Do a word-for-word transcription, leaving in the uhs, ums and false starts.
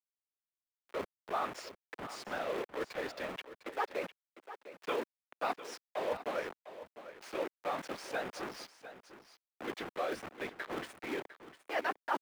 plants smell or taste dangerous. Exactly. Exactly. So that's all by, all by. So plants have senses, senses, which implies that they could feel. Yeah, that, that's